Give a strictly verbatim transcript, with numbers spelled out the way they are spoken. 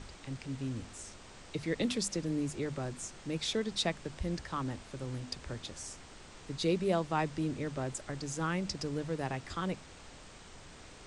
and convenience. If you're interested in these earbuds, make sure to check the pinned comment for the link to purchase. The J B L Vibe Beam earbuds are designed to deliver that iconic